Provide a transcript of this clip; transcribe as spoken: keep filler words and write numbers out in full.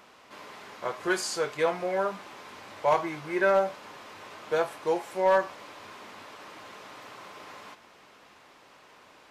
uh, Chris uh, Gilmore, Bobby Rita, Beth Goldfarb,